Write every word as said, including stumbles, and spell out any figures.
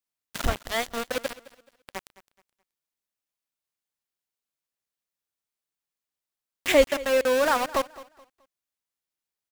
ใครจะไปรู้ล่ะว่าเขา